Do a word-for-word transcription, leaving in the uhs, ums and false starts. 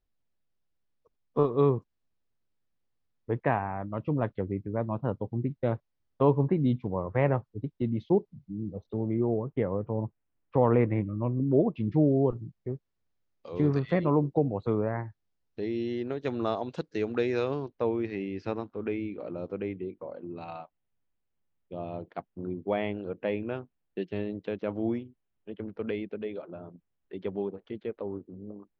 ừ ừ với cả nói chung là kiểu gì, thực ra nói thật tôi không thích ờ, tôi không thích đi chụp ở vé đâu, tôi thích đi, đi shoot ở studio cái kiểu cho cho lên thì nó, nó bố chỉnh chu luôn chứ, Ừ chứ phép thì nó lung côm bỏ sừ ra. thì nói chung là ông thích thì ông đi thôi, tôi thì sao đó, tôi đi gọi là tôi đi để gọi là ờ, gặp người quen ở trên đó, cho cho cho, cho vui. Nói chung tôi đi tôi đi gọi là đi cho vui thôi, chứ chứ tôi cũng